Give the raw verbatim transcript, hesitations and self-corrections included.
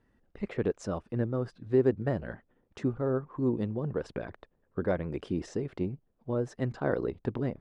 pictured itself in a most vivid manner to her who, in one respect, regarding the key's safety, was entirely to blame.